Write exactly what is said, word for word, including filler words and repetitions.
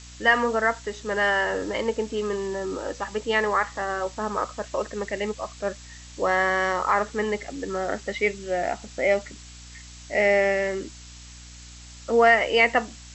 لا ما جربتش، ما انا بما انك انتي من صاحبتي يعني وعارفه وفاهمه اكتر، فقلت ما اكلمك اكتر واعرف منك قبل ما استشير اخصائيه وكده. آم، هو يعني طب